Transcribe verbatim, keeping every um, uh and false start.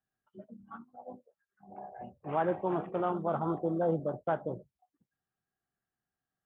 वालेकुम अस्सलाम वरहमतुल्लाहि वबरकातुहू।